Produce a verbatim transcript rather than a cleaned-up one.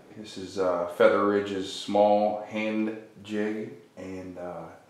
This is uh, Feather Ridge's small hand jig, and uh,